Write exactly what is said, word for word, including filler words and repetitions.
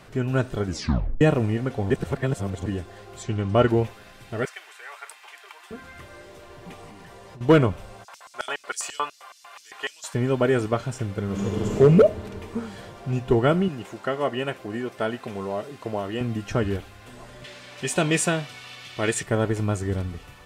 Tiene una tradición. Voy a reunirme con gente acá en la cervecería. Sin embargo, la verdad es que me gustaría bajar un poquito el volumen. Bueno, da la impresión de que hemos tenido varias bajas entre nosotros. ¿Cómo? Ni Togami ni Fukaga habían acudido tal y como, lo, como habían dicho ayer. Esta mesa parece cada vez más grande.